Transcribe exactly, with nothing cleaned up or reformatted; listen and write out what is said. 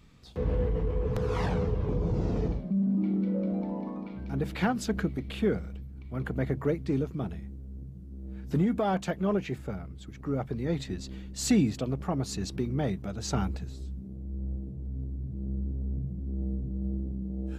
And if cancer could be cured, one could make a great deal of money. The new biotechnology firms, which grew up in the eighties, seized on the promises being made by the scientists.